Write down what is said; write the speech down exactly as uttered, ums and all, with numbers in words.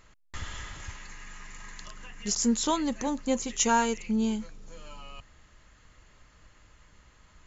дистанционный пункт не отвечает мне